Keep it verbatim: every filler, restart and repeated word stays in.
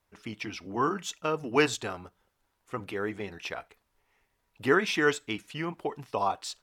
It features words of wisdom from Gary Vaynerchuk. Gary shares a few important thoughts